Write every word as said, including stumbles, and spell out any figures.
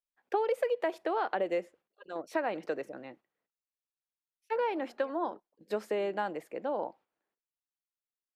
通り過ぎた人はあれです。あの、社外の人ですよね。社外の人も女性なんですけど、